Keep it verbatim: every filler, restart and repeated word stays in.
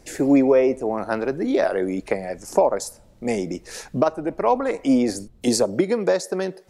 If we wait one hundred years, we can have forest, maybe. But the problem is, is a big investment,